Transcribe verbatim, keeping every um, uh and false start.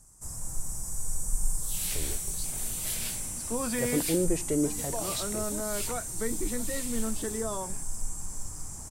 Scusi? Der von Unbeständigkeit ausgeht. No, no, no, venti centesimi non ce li ho.